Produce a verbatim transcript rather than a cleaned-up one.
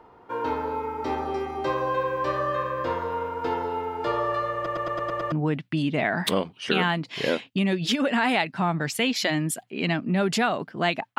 would be there. Oh, sure. And, yeah. you know, you and I had conversations, you know, no joke. Like